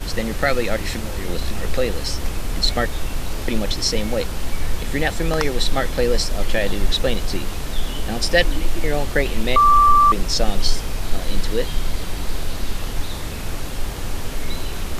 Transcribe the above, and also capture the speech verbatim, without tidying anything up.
So then you're probably already familiar with Smart Playlist, and Smart pretty much the same way. If you're not familiar with Smart Playlist, I'll try to explain it to you. Now instead of making your own crate and manually putting the songs uh, into it,